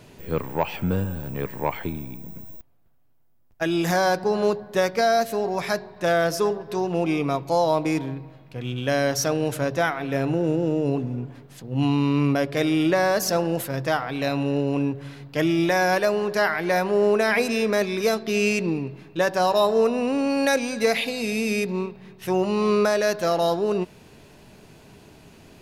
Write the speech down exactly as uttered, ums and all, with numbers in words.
الرحمن الرحيم. ألهاكم التكاثر حتى زرتم المقابر كلا سوف تعلمون ثم كلا سوف تعلمون كلا لو تعلمون علم اليقين لترون الجحيم ثم لترون